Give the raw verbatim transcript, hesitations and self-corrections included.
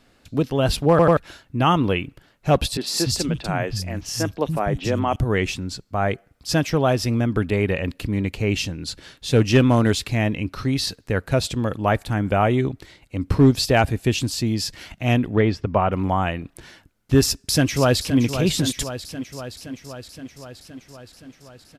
with less work. Nomly helps to systematize and simplify gym operations by centralizing member data and communications so gym owners can increase their customer lifetime value, improve staff efficiencies, and raise the bottom line. This centralized communications centralized, centralized, centralized, centralized, centralized, centralized, centralized,